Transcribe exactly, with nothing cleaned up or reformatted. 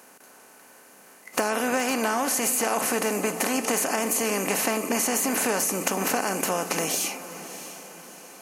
Darüber hinaus ist sie auch für den Betrieb des einzigen Gefängnisses im Fürstentum verantwortlich.